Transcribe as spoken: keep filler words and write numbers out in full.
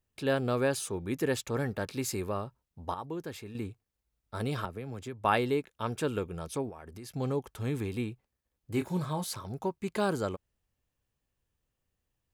इतल्या नव्या सोबीत रॅस्टोरंटांतली सेवा बाबत आशिल्ली आनी हांवें म्हजे बायलेक आमच्या लग्नाचो वाडदीस मनोवंक थंय व्हेली देखून हांव सामको पिकार जालों.